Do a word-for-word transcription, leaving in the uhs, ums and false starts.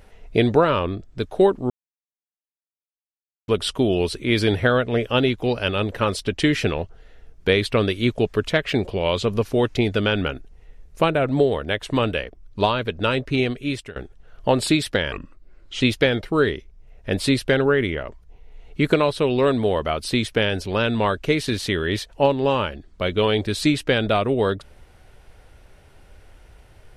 In Brown, the court ruled public schools is inherently unequal and unconstitutional based on the Equal Protection Clause of the fourteenth Amendment. Find out more next Monday, live at nine p.m. Eastern on C-SPAN, C-SPAN three, and C-SPAN Radio. You can also learn more about C-SPAN's Landmark Cases series online by going to c span dot org.